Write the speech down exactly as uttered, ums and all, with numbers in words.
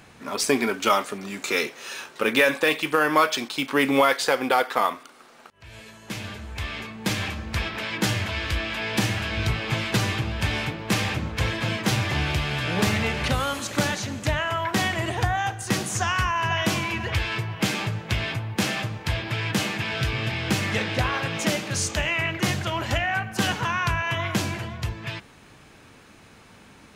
And I was thinking of John from the U K. But again, thank you very much, and keep reading wax seven dot com.